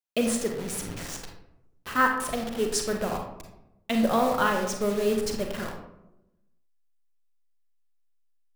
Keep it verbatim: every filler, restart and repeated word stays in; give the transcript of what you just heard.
instantly ceased. Hats and capes were doffed, and all eyes were raised to the Count.